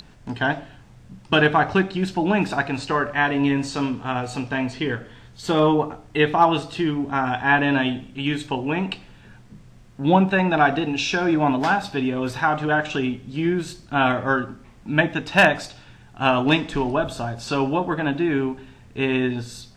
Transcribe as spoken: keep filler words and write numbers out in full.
Okay, but if I click useful links, I can start adding in some uh, some things here. So if I was to uh, add in a useful link, one thing that I didn't show you on the last video is how to actually use uh, or make the text uh, link to a website. So what we're going to do is